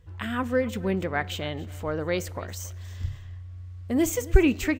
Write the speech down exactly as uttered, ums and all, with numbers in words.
average wind direction for the race course. And this is pretty tricky